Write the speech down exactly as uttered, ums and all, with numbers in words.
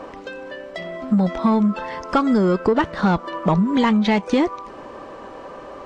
Một hôm, con ngựa của Bách Hợp bỗng lăn ra chết.